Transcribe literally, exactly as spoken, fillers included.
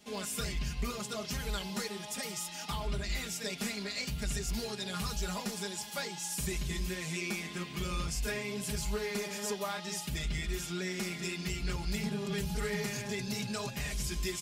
One say, blood start dripping, I'm ready to taste. All of the instinct came and ate, cause it's more than a hundred holes in his face. Sick in the head, the blood stains is red. So I disfigured his leg. Didn't need no needle and thread, didn't need no accidents.